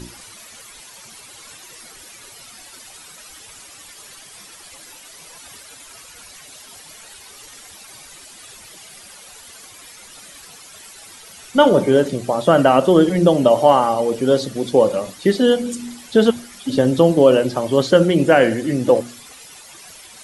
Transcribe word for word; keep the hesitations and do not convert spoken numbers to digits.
那我觉得挺划算的啊，作为运动的话，我觉得是不错的。其实就是以前中国人常说生命在于运动。